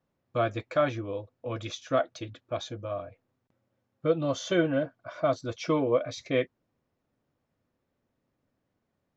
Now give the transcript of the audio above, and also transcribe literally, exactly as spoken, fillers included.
by the casual or distracted passerby. But no sooner has the choa escaped